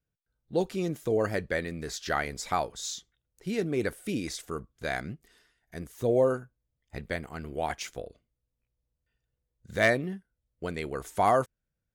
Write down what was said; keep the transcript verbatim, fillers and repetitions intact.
Loki and Thor had been in this giant's house. He had made a feast for them, and Thor had been unwatchful. Then, when they were far